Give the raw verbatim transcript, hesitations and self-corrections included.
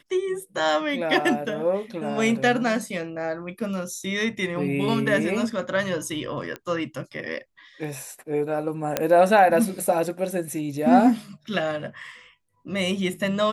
artista, me encanta. Claro, Es muy claro. internacional, muy conocido y tiene un boom de hace unos Sí. cuatro años. Sí, obvio, todito que ver. Es- era lo más, era, o sea, era, su- estaba súper sencilla. Claro, me dijiste no.